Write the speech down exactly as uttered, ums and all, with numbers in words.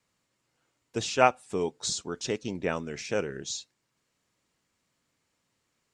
The shop folks were taking down their shutters.